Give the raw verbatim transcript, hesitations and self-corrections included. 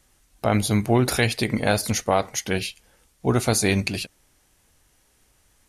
Beim symbolträchtigen ersten Spatenstich wurde versehentlich